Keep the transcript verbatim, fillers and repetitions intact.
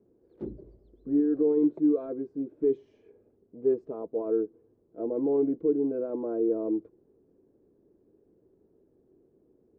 we're going to obviously fish this topwater. Um, I'm going to be putting it on my um,